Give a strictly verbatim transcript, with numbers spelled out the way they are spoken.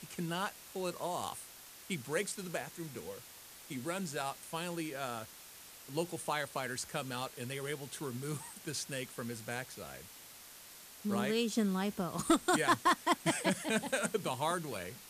He cannot pull it off. He breaks through the bathroom door. He runs out. Finally, uh, local firefighters come out, and they were able to remove the snake from his backside. Malaysian right? lipo. Yeah. The hard way.